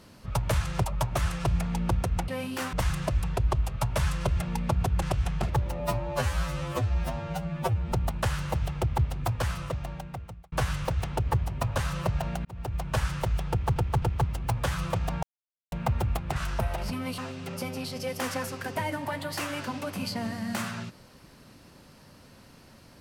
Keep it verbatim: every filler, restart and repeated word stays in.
渐进世界在加速，可带动观众心理同步提升。